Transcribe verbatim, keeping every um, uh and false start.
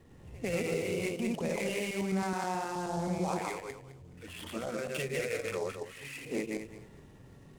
E dunque è una... un guaio, sicuramente vero, e